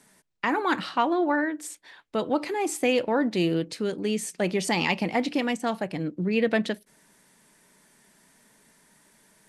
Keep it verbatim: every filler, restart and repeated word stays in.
I don't want hollow words, but what can I say or do to at least, like you're saying, I can educate myself, I can read a bunch of